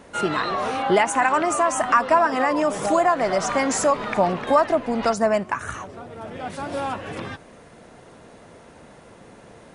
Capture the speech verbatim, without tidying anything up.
final. Las aragonesas acaban el año fuera de descenso con cuatro puntos de ventaja.